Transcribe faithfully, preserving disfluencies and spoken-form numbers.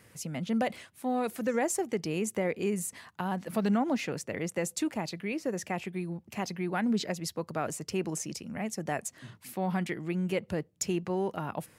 as you mentioned. But for, for the rest of the days, there is, uh, for the normal shows, there is, there's two categories. So there's category category one, which as we spoke about is the table seating, right? So that's four hundred ringgit per table uh, of